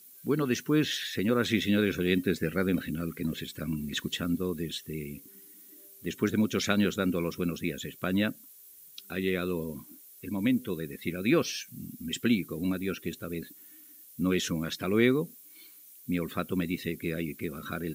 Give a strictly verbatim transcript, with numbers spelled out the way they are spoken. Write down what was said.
Bueno, después, señoras y señores oyentes de Radio Nacional que nos están escuchando desde después de muchos años dando los buenos días a España, ha llegado el momento de decir adiós. Me explico, un adiós que esta vez no es un hasta luego. Mi olfato me dice que hay que bajar el